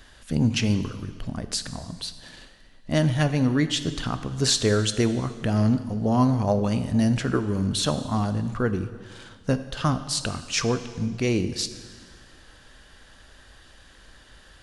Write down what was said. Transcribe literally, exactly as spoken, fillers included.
Fing Chamber, replied Scollops. And having reached the top of the stairs, they walked down a long hallway and entered a room so odd and pretty that Tot stopped short and gazed.